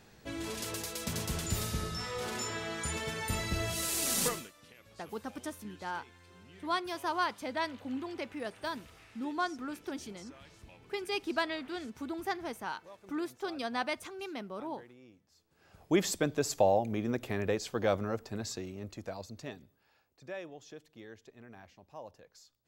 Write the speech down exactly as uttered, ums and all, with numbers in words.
라고 덧붙였습니다. 조한 여사와 재단 공동대표였던 노먼 블루스톤 씨는 퀸즈에 기반을 둔 부동산 회사 블루스톤 연합의 창립 멤버로 We've spent this fall meeting the candidates for governor of Tennessee in two thousand ten. Today we'll shift gears to international politics.